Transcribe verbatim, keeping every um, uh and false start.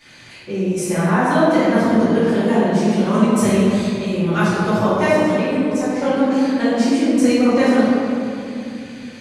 סערה הזאת, אנחנו מדברים כרגע על אנשים שלא נמצאים ממש בתוך העוטף, אבל אם אני רוצה לשאול גם על אנשים שנמצאים בעוטף,